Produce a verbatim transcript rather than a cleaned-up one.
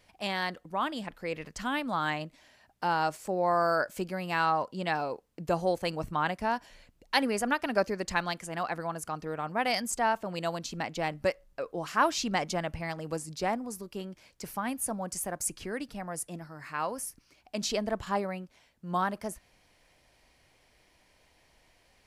And Ronnie had created a timeline uh, for figuring out, you know, the whole thing with Monica. Anyways, I'm not going to go through the timeline because I know everyone has gone through it on Reddit and stuff, and we know when she met Jen. But well, how she met Jen apparently was Jen was looking to find someone to set up security cameras in her house, and she ended up hiring Monica's